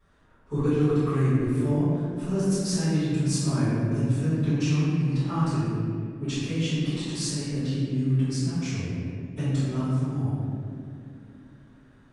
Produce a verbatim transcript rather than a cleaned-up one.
who had looked grave before, first subsided into a smile, and then fell into joining in it heartily, which occasioned Kit to say that he knew it was natural, and to laugh the more.